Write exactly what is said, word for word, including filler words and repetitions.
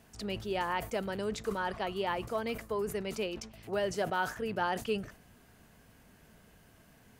में किया एक्टर मनोज कुमार का ये आइकॉनिक पोज इमिटेट। वेल, जब आखिरी बार किंग